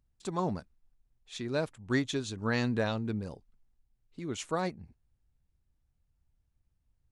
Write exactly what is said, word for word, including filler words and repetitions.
Just a moment. She left Breeches and ran down to Milt. He was frightened.